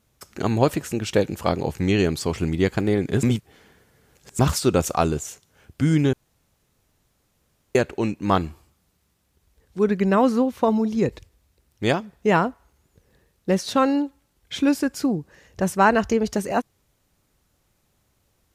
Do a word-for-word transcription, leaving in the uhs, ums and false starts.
am häufigsten gestellten Fragen auf Miriams Social-Media-Kanälen ist, wie machst du das alles? Bühne, Pferd und Mann. Wurde genau so formuliert. Ja? Ja. Lässt schon Schlüsse zu. Das war, nachdem ich das erste